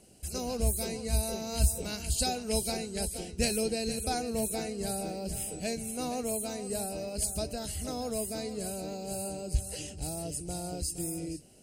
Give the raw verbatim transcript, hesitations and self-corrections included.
No lo gañas, mahshar lo gañas, de lo del bar lo gañas, en no lo gañas, fatah no lo gañas, az masjid.